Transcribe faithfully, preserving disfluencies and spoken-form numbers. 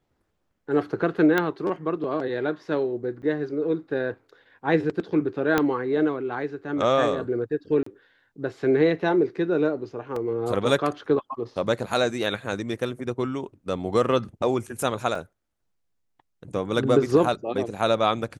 انا افتكرت ان هي هتروح برضو، اه هي لابسه وبتجهز، قلت آه، عايزه تدخل بطريقه معينه ولا عايزه تعمل حاجه اه قبل ما تدخل. بس ان هي تعمل كده، لا بصراحه ما خلي بالك، توقعتش كده خلي خالص. بالك الحلقه دي يعني احنا قاعدين بنتكلم فيه ده كله، ده مجرد اول تلت ساعه من الحلقه. انت ما بالك بقى بقيه الحلقه، بالظبط بقيه اه. الحلقه بقى عندك